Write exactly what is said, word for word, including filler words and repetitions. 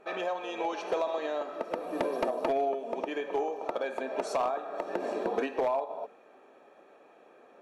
Me reunindo hoje pela manhã com o diretor, presidente do S A I, Brito Alto,